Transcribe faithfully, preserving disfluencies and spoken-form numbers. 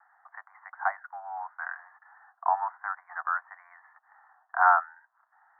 fifty-six high schools, there's almost thirty universities. Um,